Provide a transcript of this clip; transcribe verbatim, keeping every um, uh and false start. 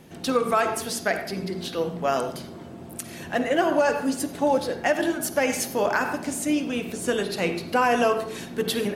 to a rights-respecting digital world. And in our work, we support an evidence base for advocacy. We facilitate dialogue between